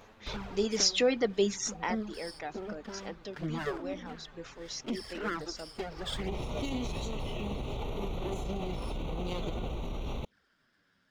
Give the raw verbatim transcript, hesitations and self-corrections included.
They destroyed the base's anti-aircraft guns and torpedoed the warehouse before escaping in the subway.